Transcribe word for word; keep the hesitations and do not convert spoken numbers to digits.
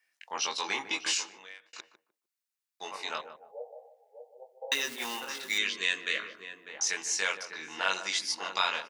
com os Jogos Olímpicos, um final de um português na N B A, sendo certo que nada disto se compara